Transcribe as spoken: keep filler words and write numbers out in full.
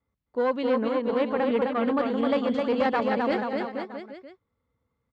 கோவிலில் புகைப்படம் எடுக்க அனுமதி இல்லை என்று தெரியாதா?